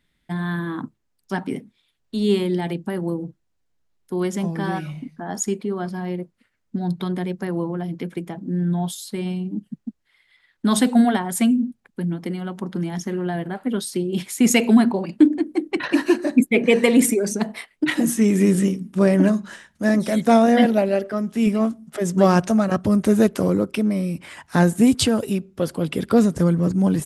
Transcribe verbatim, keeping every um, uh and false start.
ah, rápida. Y el arepa de huevo. Tú ves en cada, en Oye, cada sitio, vas a ver un montón de arepa de huevo, la gente frita. No sé, no sé cómo la hacen, pues no he tenido la oportunidad de hacerlo, la verdad, pero sí, sí sé cómo se come. Y sé que es deliciosa. sí, sí, sí. Bueno, me ha encantado de verdad hablar contigo. Pues voy Bueno, a tomar apuntes de todo lo que me has dicho y pues cualquier cosa te vuelvo a molestar.